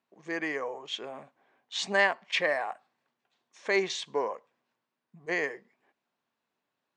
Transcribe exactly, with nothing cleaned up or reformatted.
videos, uh, Snapchat, Facebook, big.